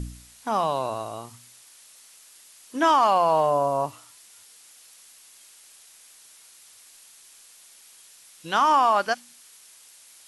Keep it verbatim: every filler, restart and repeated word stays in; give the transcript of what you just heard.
Oh. No. No, that